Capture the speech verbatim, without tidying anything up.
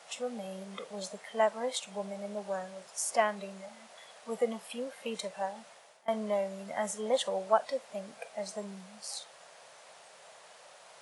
What remained was the cleverest woman in the world standing there, within a few feet of her, and knowing as little what to think as the meanest.